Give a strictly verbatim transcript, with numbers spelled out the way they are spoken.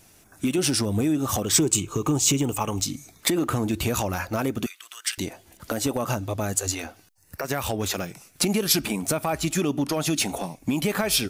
也就是说，没有一个好的设计和更先进的发动机，这个坑就填好了，哪里不对多多指点。感谢观看，拜拜，再见。大家好，我小雷。今天的视频在发起俱乐部装修情况，明天开始